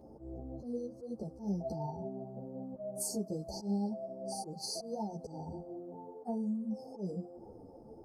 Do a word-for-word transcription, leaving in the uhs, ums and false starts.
恢恢的报答，赐给他所需要的恩惠。